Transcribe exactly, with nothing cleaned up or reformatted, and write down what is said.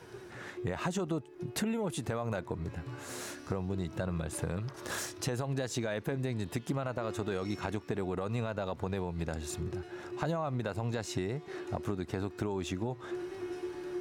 예, 하셔도 틀림없이 대박 날 겁니다. 그런 분이 있다는 말씀. 재성자 씨가 에프엠 댕진 듣기만 하다가 저도 여기 가족 되려고 러닝하다가 보내봅니다 하셨습니다. 환영합니다, 성자 씨. 앞으로도 계속 들어오시고